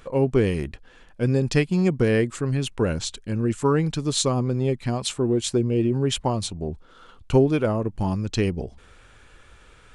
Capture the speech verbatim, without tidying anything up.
obeyed, and then taking a bag from his breast and referring to the sum and the accounts for which they made him responsible, told it out upon the table.